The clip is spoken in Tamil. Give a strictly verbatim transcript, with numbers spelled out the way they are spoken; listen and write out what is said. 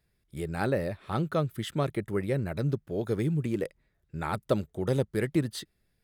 என்னால ஹாங்காங் ஃபிஷ் மார்க்கெட் வழியா நடந்து போகவே முடியல, நாத்தம் குடல பிரட்டிருச்சு.